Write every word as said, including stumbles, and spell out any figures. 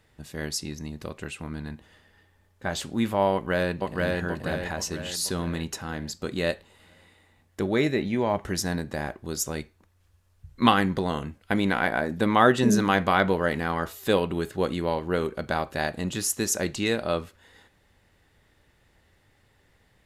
the Pharisees and the adulterous woman. And gosh, we've all read, and read, heard that passage so many times, but yet the way that you all presented that was like mind blown. I mean, I, I the margins in my Bible right now are filled with what you all wrote about that, and just this idea of